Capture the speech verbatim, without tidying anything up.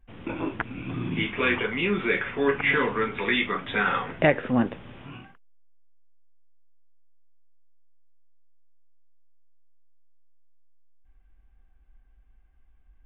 He played the music for Children's League of Town. Excellent.